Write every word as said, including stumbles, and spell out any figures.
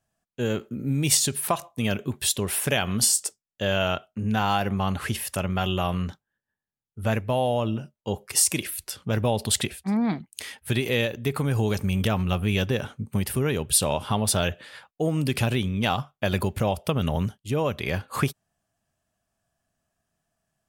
uh, missuppfattningar uppstår främst uh, när man skiftar mellan verbal och skrift. Verbalt och skrift. Mm. För det, är, det kommer jag ihåg att min gamla vd på mitt förra jobb sa. Han var så här, om du kan ringa eller gå och prata med någon, gör det. Skicka